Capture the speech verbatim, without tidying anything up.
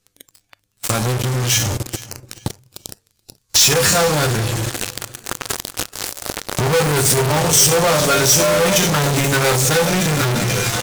فدا جون شما چه خبره؟ بابا رفیقام صبح اول صبح هایی که مدینه رفتن میدونم دیگه